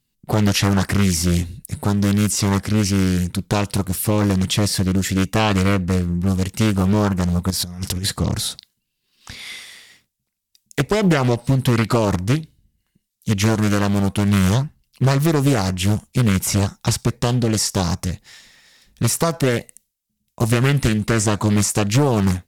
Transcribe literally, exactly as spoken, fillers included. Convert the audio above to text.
quando c'è una crisi, e quando inizia una crisi tutt'altro che folle, un eccesso di lucidità, direbbe Blue Vertigo, Morgan, ma questo è un altro discorso. E poi abbiamo appunto i ricordi, i giorni della monotonia, ma il vero viaggio inizia aspettando l'estate. L'estate ovviamente intesa come stagione,